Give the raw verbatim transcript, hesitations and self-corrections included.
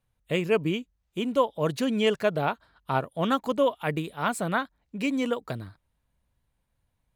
ᱮᱭ ᱨᱚᱵᱤ, ᱤᱧ ᱫᱚ ᱚᱨᱡᱚᱧ ᱧᱮᱞ ᱠᱟᱫᱟ ᱟᱨ ᱚᱱᱟ ᱠᱚᱫᱚ ᱟᱹᱰᱤ ᱟᱸᱥ ᱟᱱᱟᱜ ᱜᱮ ᱧᱮᱞᱚᱜ ᱠᱟᱱᱟ ᱾